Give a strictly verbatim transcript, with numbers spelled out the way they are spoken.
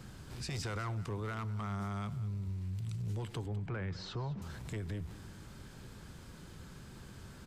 Sì, sarà un programma mh, molto complesso che